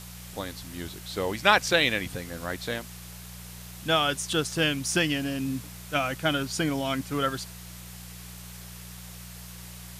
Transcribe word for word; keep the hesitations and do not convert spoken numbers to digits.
playing some music. So he's not saying anything then, right, Sam? No, it's just him singing and uh, kind of singing along to whatever's